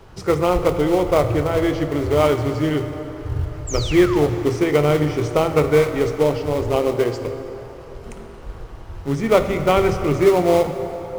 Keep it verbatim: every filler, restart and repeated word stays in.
Znamka Toyota, ki je največji proizvajalec vozil na svetu, dosega najvišje standarde, je splošno znano dejstvo. Vozila, ki jih danes prevzemamo,